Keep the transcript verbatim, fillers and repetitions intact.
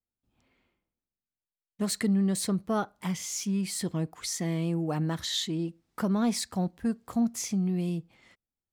Lorsque nous ne sommes pas assis sur un coussin ou à marcher, comment est-ce qu'on peut continuer